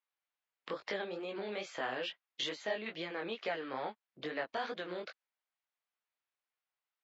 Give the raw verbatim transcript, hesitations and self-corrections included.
Pour terminer mon message, je salue bien amicalement, de la part de mon